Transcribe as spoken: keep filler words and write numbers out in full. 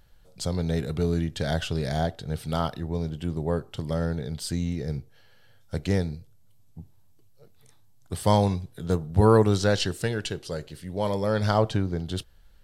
some innate ability to actually act. And if not, you're willing to do the work to learn and see. And again, the phone, the world is at your fingertips. Like if you want to learn how to, then just